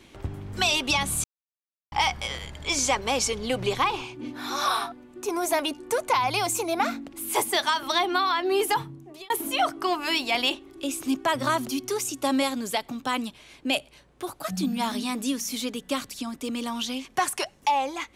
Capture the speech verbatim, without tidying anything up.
Mais bien sûr. Euh, jamais je ne l'oublierai. Oh, tu nous invites toutes à aller au cinéma? Ça sera vraiment amusant. Bien sûr qu'on veut y aller. Et ce n'est pas grave du tout si ta mère nous accompagne. Mais pourquoi tu ne lui as rien dit au sujet des cartes qui ont été mélangées? Parce que elle